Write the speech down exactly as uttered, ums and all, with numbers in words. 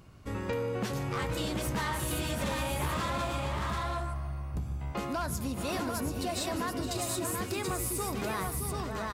Aqui no espaço sideral, nós vivemos no que é chamado de sistema solar.